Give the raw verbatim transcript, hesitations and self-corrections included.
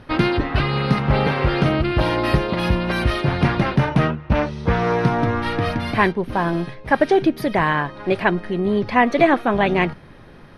ท่านผู้ฟังข้าพเจ้าทิพย์สุดาในค่ำคืนนี้ท่านจะได้รับฟังรายงาน